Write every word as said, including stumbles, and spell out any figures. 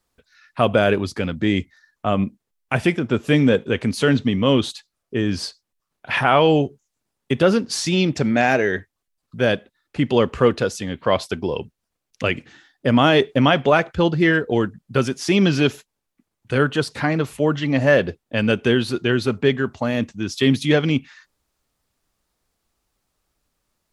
how bad it was going to be. Um, I think that the thing that, that concerns me most is how it doesn't seem to matter that people are protesting across the globe. Like, am I, am I black-pilled here, or does it seem as if they're just kind of forging ahead and that there's, there's a bigger plan to this? James, do you have any